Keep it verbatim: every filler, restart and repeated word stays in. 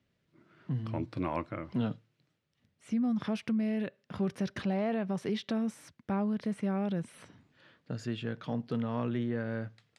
mhm. Kanton Aargau. Ja. Simon, kannst du mir kurz erklären, was ist das Bauer des Jahres? Das ist eine kantonale äh,